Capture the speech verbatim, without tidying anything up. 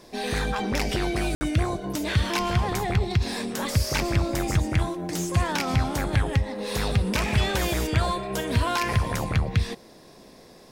I'm walking with an open heart. My soul is an open star. I'm walking with an open heart.